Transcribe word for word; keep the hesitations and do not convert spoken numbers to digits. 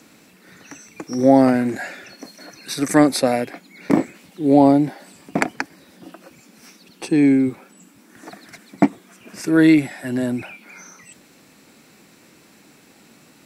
One. This is the front side. One, two, three, and then